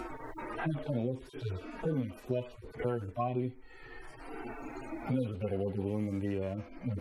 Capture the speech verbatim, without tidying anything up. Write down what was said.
I'm going to look to pretty much flex the entire body. And there's a better wiggle room in the uh,